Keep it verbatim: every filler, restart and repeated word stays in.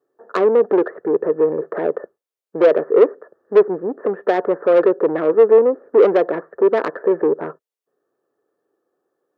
Eine Glücksspielpersönlichkeit. Wer das ist, wissen Sie zum Start der Folge genauso wenig wie unser Gastgeber Axel Weber.